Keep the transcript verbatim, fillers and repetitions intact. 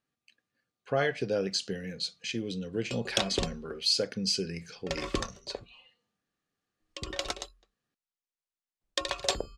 Prior to that experience, she was an original cast member of Second City Cleveland.